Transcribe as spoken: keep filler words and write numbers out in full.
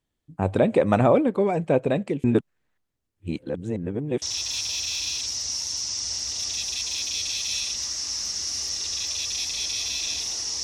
هترانك، ما انا هقول لك هو انت هترانك الفيلم لابزين اللي